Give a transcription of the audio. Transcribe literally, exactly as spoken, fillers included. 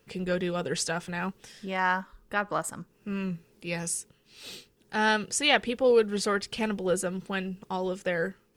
can go do other stuff now. Yeah. God bless him. Mm, yes. Um, so yeah, people would resort to cannibalism when all of their